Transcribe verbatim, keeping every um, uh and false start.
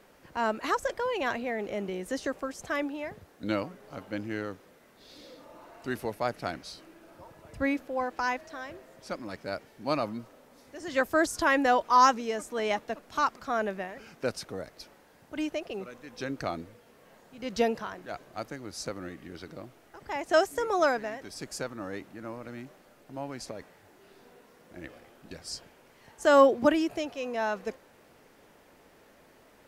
Um, how's it going out here in Indy? Is this your first time here? No, I've been here three, four, five times. Three, four, five times? Something like that. One of them. This is your first time, though, obviously, at the PopCon event. That's correct. What are you thinking? But I did Gen Con. You did Gen Con? Yeah, I think it was seven or eight years ago. Okay, so a similar event. Six, seven, or eight, you know what I mean? I'm always like, anyway, yes. So what are you thinking of the